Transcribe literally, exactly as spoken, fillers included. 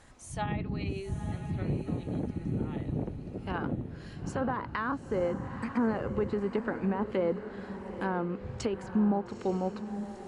sideways and started going into his eye. Yeah. So that acid, which is a different method, um, takes multiple, multiple